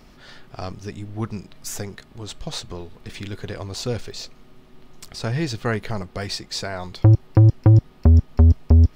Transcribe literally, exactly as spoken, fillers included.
um, that you wouldn't think was possible if you look at it on the surface. So here's a very kind of basic sound.